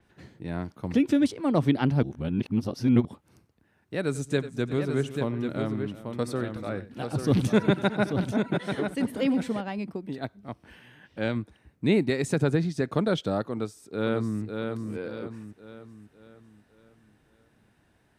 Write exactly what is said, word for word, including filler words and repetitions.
Ja, komm. Klingt für mich immer noch wie ein Antagonist, weil nicht nur aus genug. Ja, das ist der, der Bösewicht ja, von, ähm, von Toy Story drei. Achso. Hast du ins Drehbuch schon mal reingeguckt? Ja, genau. Ähm, nee, der ist ja tatsächlich sehr konterstark und das, ähm, und das ähm, ähm, ähm, ähm,